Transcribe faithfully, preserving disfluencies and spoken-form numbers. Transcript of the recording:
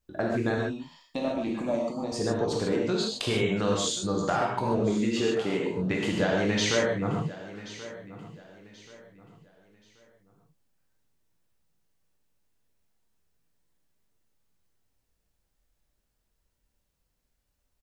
Al final de la película hay como una escena post créditos que nos, nos da como un indicio de que, de que ya viene Shrek, ¿no?